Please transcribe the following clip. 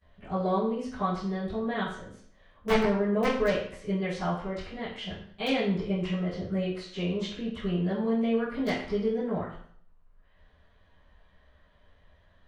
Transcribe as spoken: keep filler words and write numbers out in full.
along these continental masses, when there were no breaks in their southward connection, and intermittently exchanged between them when they were connected in the north.